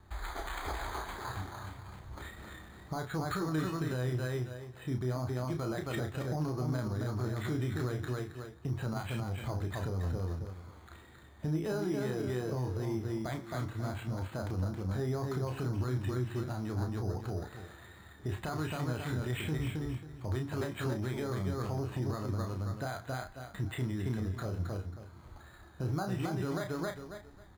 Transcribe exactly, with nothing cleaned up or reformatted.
I feel privileged today, today to be asked to give a lecture to honour the memory of a truly great, great, great international public servant. In the early years of the Bank International settlement, Herr Jakobson wrote his annual report, establishing a tradition of intellectual rigour and policy relevance that, that continues to the present. As managing director